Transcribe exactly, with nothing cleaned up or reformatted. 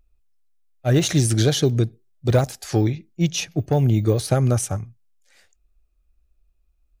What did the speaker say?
A jeśli zgrzeszyłby brat twój, idź upomnij go sam na sam.